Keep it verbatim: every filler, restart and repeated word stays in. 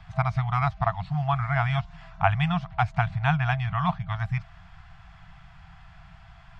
están aseguradas para consumo humano y regadíos al menos hasta el final del año hidrológico, es decir,